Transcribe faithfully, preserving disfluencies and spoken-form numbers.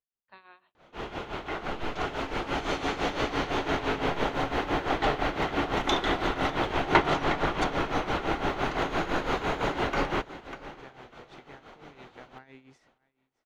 cartas. Já, já cheguei a correr já, mas